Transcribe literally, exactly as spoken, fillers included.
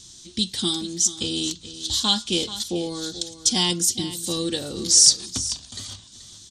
becomes a pocket for tags and photos.